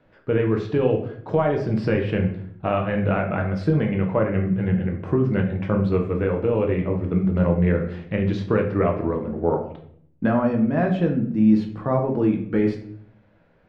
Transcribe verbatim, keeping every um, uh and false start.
but they were still quite a sensation, uh, and I, I'm assuming, you know, quite an, an, an improvement in terms of availability over the, the metal mirror, and it just spread throughout the Roman world. Now, I imagine these probably, based